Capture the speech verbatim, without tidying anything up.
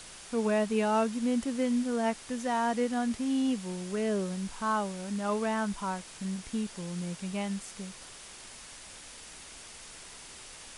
For where the argument of intellect is added unto evil will and power, no rampart can the people make against it.